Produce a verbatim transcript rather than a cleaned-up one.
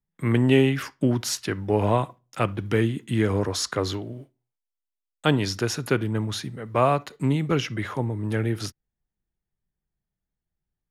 Měj v úctě Boha a dbej jeho rozkazů. Ani zde se tedy nemusíme bát, nýbrž bychom měli vzdát